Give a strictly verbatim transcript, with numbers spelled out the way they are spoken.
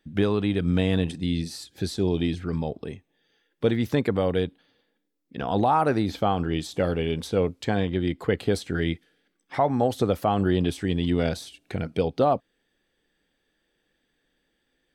ability to manage these facilities remotely. But if you think about it, you know, a lot of these foundries started, and so to kind of give you a quick history, how most of the foundry industry in the U S kind of built up.